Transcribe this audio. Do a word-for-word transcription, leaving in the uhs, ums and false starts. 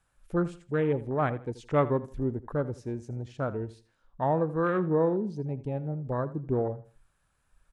first ray of light that struggled through the crevices in the shutters, Oliver arose and again unbarred the door.